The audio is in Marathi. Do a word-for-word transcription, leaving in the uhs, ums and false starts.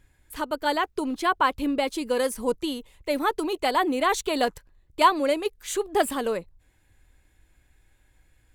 व्यवस्थापकाला तुमच्या पाठिंब्याची गरज होती तेव्हा तुम्ही त्याला निराश केलंत, त्यामुळे मी क्षुब्ध झालोय.